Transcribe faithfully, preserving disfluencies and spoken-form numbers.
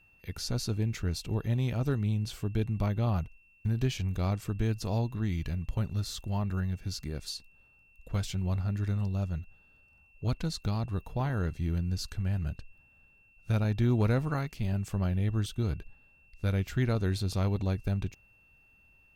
excessive interest, or any other means forbidden by God. In addition, God forbids all greed and pointless squandering of his gifts. Question one hundred eleven. What does God require of you in this commandment? That I do whatever I can for my neighbor's good, that I treat others as I would like them to treat.